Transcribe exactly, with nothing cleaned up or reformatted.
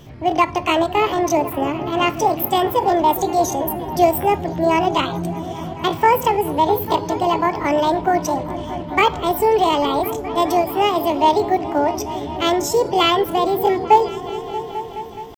with Doctor Kanika and Jyotsna, and after extensive investigations, Jyotsna put me on a diet. At first I was very skeptical about online coaching, but I soon realized that Jyotsna is a very good coach and she plans very simple